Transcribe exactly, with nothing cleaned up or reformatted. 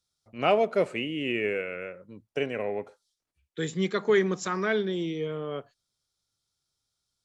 навыков и э, тренировок. То есть никакой эмоциональной э,